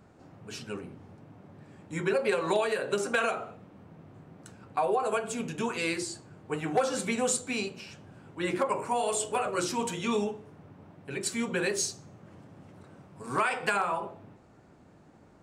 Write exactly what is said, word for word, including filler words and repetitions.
machinery. You may not be a lawyer, doesn't matter. Uh, what I want you to do is, when you watch this video speech, when you come across what I'm going to show to you in the next few minutes, write down